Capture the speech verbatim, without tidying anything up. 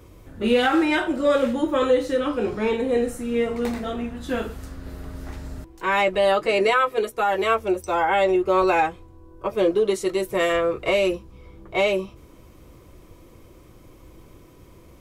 But yeah, I mean, I can go in the booth on this shit. I'm finna bring the Hennessy in with me. Don't leave the truck. Alright, babe. Okay, now I'm finna start. Now I'm finna start. I ain't even gonna lie. I'm finna do this shit this time. Hey, hey.